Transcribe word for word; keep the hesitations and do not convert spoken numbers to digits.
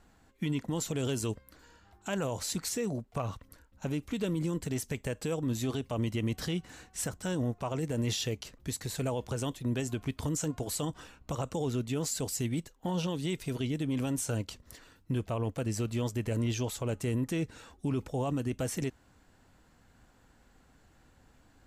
uniquement sur les réseaux. Alors, succès ou pas? Avec plus d'un million de téléspectateurs mesurés par Médiamétrie, certains ont parlé d'un échec, puisque cela représente une baisse de plus de trente-cinq pour cent par rapport aux audiences sur C huit en janvier et février deux mille vingt-cinq. Ne parlons pas des audiences des derniers jours sur la T N T, où le programme a dépassé les